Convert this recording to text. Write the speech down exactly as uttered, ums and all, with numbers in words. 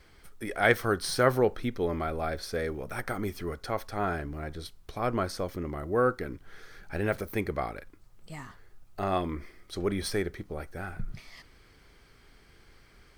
I've heard several people in my life say, well, that got me through a tough time when I just plowed myself into my work and I didn't have to think about it. Yeah. Um, so what do you say to people like that?